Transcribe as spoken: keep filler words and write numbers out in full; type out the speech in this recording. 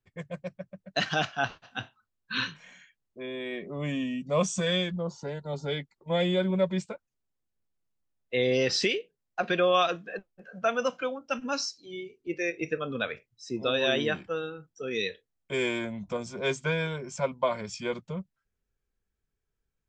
Eh, uy, no sé, no sé, no sé. ¿No hay alguna pista? Eh, sí, ah, pero ah, d- d- dame dos preguntas más y, y te, y te mando una vez. Si todavía ahí Uy, hasta estoy. eh, entonces es de salvaje, ¿cierto?